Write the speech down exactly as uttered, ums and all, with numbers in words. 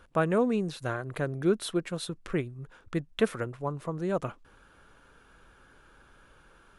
By no means, then, can goods which are supreme be different one from the other.